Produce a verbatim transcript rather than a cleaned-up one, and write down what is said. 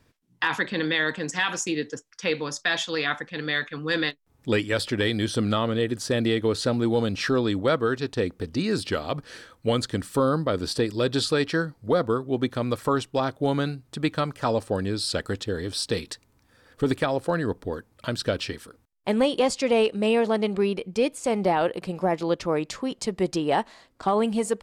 African Americans have a seat at the table, especially African American women. Late yesterday, Newsom nominated San Diego Assemblywoman Shirley Weber to take Padilla's job. Once confirmed by the state legislature, Weber will become the first black woman to become California's Secretary of State. For the California Report, I'm Scott Schaefer. And late yesterday, Mayor London Breed did send out a congratulatory tweet to Padilla, calling his